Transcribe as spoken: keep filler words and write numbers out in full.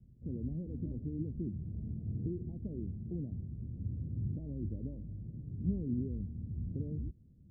lo más derecho posible, sí. Y hasta ahí. Una. Vamos, Isa. Dos. Muy bien. Tres.